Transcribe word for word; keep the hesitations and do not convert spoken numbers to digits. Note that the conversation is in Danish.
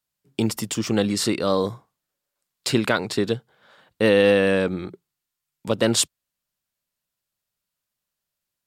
institutionaliseret tilgang til det. Øh, hvordan